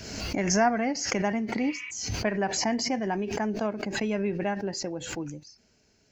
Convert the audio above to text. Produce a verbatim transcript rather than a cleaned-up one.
Els arbres quedaren trists per l'absència de l'amic cantor que feia vibrar les seues fulles.